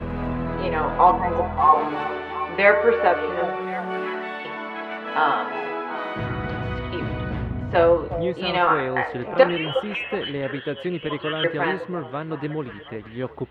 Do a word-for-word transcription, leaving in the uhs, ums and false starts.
you know, all kinds of problems. Their perception is um, skewed. So, New South you know, Wales, il Premier insiste, le abitazioni pericolanti a Lismore vanno demolite, gli occupanti